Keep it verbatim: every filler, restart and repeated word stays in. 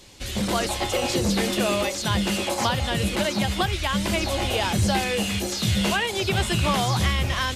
Close attention to ensure it's not, might have noticed we've got a lot of young people here. So why don't you give us a call and um,